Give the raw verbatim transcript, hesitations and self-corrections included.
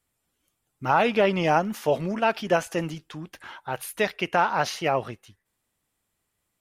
Mahai gainean formulak idazten ditut azterketa hasi aurretik.